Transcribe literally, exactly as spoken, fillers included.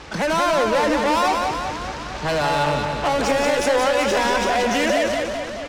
Hello, where are you from? Hello. Okay, so what is that? And you?